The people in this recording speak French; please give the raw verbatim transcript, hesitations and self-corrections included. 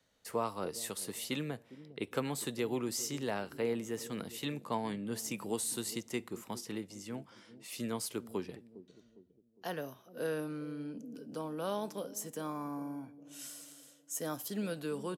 Histoire sur ce film et comment se déroule aussi la réalisation d'un film quand une aussi grosse société que France Télévisions finance le projet. Alors, euh, dans l'ordre, c'est un, c'est un film de retour.